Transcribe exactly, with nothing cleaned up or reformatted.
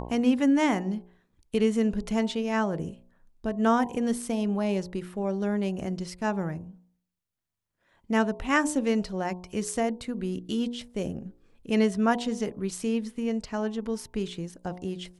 And even then, it is in potentiality, but not in the same way as before learning and discovering. Now, the passive intellect is said to be each thing, inasmuch as it receives the intelligible species of each